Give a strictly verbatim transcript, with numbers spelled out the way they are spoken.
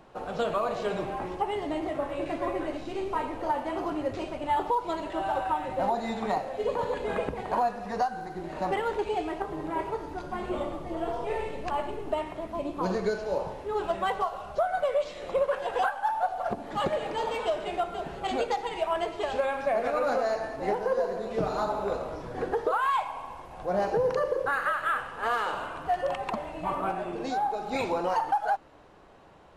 I'm sorry, but what is she going to do? I really mentioned but because I'm talking to the students by just like never going to the place again. Of course, I'm going to cross that comment. And why do you do that? Because I'm going to do that. Why did you go down to because But it was the thing, myself and I was so funny. It was in the security, so I didn't back to any fault. Was it good for? No, it was my fault. Don't look at me. I really don't think so. And at least I'm trying to be honest here. Should I ever say? I don't know that. Because I'm going to do you afterwards. What? What happened? Ah, ah, ah, ah. Leave because you were not.